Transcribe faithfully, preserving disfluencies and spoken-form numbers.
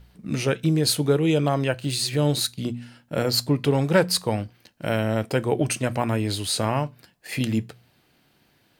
że imię sugeruje nam jakieś związki z kulturą grecką tego ucznia Pana Jezusa, Filip.